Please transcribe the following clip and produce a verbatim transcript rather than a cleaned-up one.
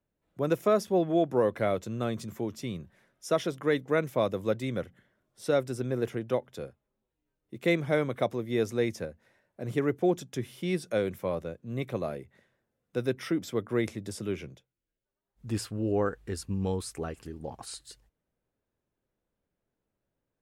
When the First World War broke out in nineteen fourteen, Sasha's great-grandfather, Vladimir, served as a military doctor. He came home a couple of years later, and he reported to his own father, Nikolai, that the troops were greatly disillusioned. This war is most likely lost.